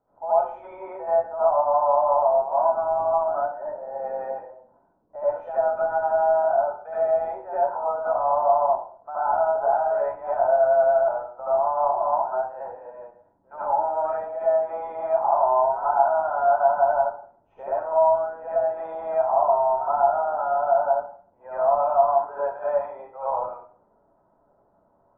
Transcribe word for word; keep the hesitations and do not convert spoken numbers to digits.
خورشید تابانه امشب از بیت خدا مظهر یزدانه نور جلی آمد شمول جلی آمد یاران ز بیت